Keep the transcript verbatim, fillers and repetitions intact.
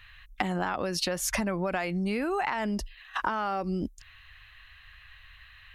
And that was just kind of what I knew. And um,